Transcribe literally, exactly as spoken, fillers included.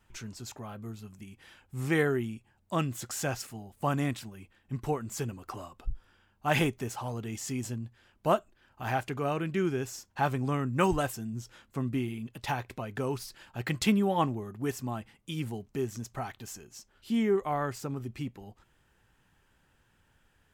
patron subscribers of the very unsuccessful, financially important cinema club. I hate this holiday season, but I have to go out and do this. Having learned no lessons from being attacked by ghosts, I continue onward with my evil business practices. Here are some of the people